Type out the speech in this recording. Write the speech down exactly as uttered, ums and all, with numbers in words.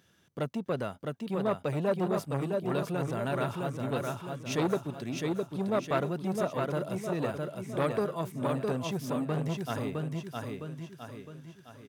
प्रतिपदा किंवा पहिला दिवस पहिला ओळखला जाणारा हा दिवस शैलपुत्री किंवा पार्वतीचा अवतार असलेल्या डॉटर ऑफ माउंटनशी संबंधित आहे.